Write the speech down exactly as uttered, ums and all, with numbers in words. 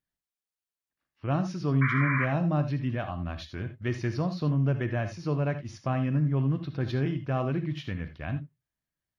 Fransız oyuncunun Real Madrid ile anlaştığı ve sezon sonunda bedelsiz olarak İspanya'nın yolunu tutacağı iddiaları güçlenirken,